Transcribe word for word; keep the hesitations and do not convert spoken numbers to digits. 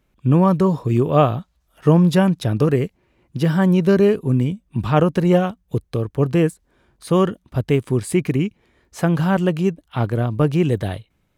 ᱱᱚᱣᱟ ᱫᱚ ᱦᱳᱭᱳᱜᱼᱟ ᱨᱚᱢᱡᱟᱱ ᱪᱟᱸᱫᱳ ᱨᱮ, ᱡᱟᱦᱟᱸ ᱧᱤᱫᱟᱹ ᱨᱮ ᱩᱱᱤ ᱵᱷᱟᱨᱚᱛ ᱨᱮᱭᱟᱜ ᱩᱛᱛᱚᱨ ᱯᱨᱚᱫᱮᱥ ᱥᱳᱨ ᱯᱷᱚᱛᱮᱯᱩᱨ ᱥᱤᱠᱨᱤ ᱥᱟᱸᱜᱷᱟᱨ ᱞᱟᱹᱜᱤᱫ ᱟᱜᱨᱟ ᱵᱟᱹᱜᱤ ᱞᱮᱫᱟᱭ ᱾